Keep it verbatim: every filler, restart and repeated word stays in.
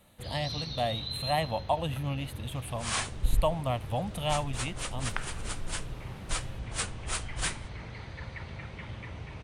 Eigenlijk bij vrijwel alle journalisten een soort van standaard wantrouwen zit aan